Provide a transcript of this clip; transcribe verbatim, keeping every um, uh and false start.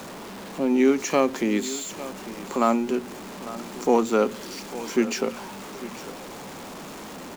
A new track is planned for the future.